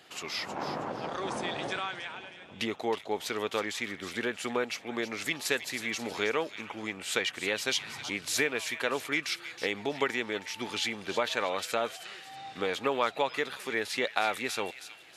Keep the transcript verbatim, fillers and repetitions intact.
De acordo com o Observatório Sírio dos Direitos Humanos, pelo menos vinte e sete civis morreram, incluindo seis crianças, e dezenas ficaram feridos em bombardeamentos do regime de Bashar al-Assad, mas não há qualquer referência à aviação.